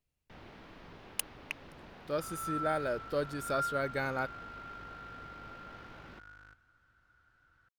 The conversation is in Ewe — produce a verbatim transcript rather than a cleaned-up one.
Tɔsisi la le tɔdzisasra gã la.